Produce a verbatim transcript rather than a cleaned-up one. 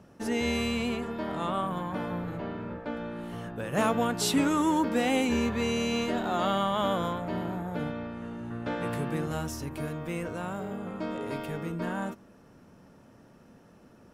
Oh, but I want you, baby. Oh, it could be lost, it could be love, it could be nothing.